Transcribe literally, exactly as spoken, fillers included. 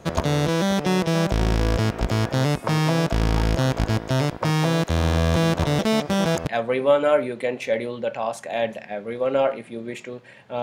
every one hour. You can schedule the task at every one hour if you wish to uh,